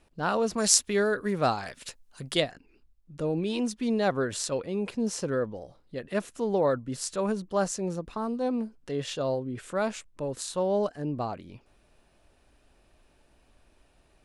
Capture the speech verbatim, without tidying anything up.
Now is my spirit revived. Again, though means be never so inconsiderable, yet if the Lord bestow his blessings upon them, they shall refresh both soul and body.